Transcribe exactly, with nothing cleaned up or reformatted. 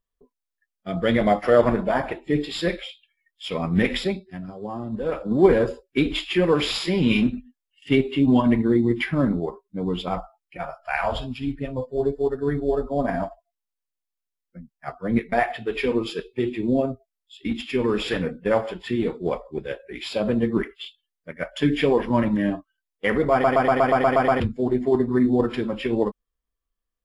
I'm bringing my twelve hundred back at fifty-six. So I'm mixing, and I wound up with each chiller seeing fifty-one degree return water. In other words, I've got one thousand G P M of forty-four degree water going out. I bring it back to the chillers at fifty-one. So each chiller is sending a delta T of what would that be? seven degrees. I've got two chillers running now. Everybody, forty-four degree water to my chill water.